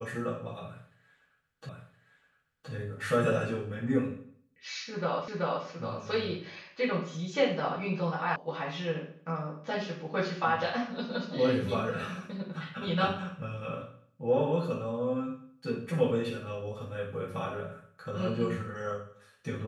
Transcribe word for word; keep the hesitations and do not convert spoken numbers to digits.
施的话，对，这个摔下来就没命了。是的，是的，是的，所以嗯。这种极限的运动的爱好，我还是，呃，暂时不会去发展。嗯，不会去你发展。你呢？呃，我我可能这这么危险的，我可能也不会发展，可能就嗯嗯。是顶多